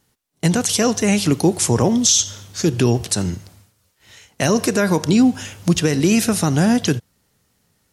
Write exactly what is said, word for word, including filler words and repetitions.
En dat geldt eigenlijk ook voor ons, gedoopten. Elke dag opnieuw moeten wij leven vanuit het